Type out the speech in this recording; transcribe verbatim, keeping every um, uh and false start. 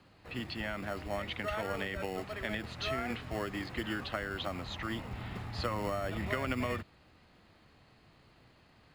P T M has launch control enabled, and it's tuned for these Goodyear tires on the street. So uh, you go into mode